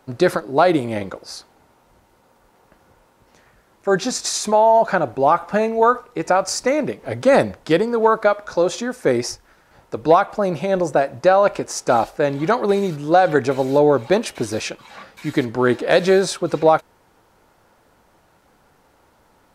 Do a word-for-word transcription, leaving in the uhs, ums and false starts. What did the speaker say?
different lighting angles. For just small kind of block plane work, it's outstanding. Again, getting the work up close to your face, the block plane handles that delicate stuff, and you don't really need leverage of a lower bench position. You can break edges with the block.